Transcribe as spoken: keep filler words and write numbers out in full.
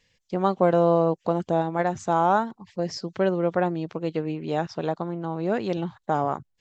Yo me acuerdo cuando estaba embarazada, fue súper duro para mí porque yo vivía sola con mi novio y él no estaba.